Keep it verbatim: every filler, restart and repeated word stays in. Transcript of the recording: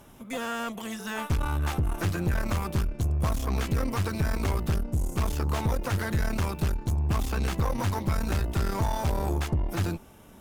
bien brisé. Deteniéndote, paso mi tiempo teniéndote. No sé cómo estás queriéndote, no sé ni cómo comprenderte. Oh,